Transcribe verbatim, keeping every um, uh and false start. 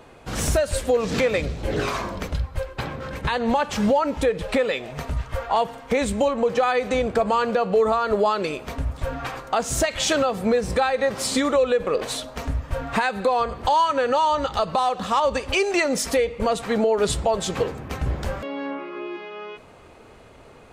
successful killing and much wanted killing of Hizbul Mujahideen commander Burhan Wani, a section of misguided pseudo-liberals have gone on and on about how the Indian state must be more responsible.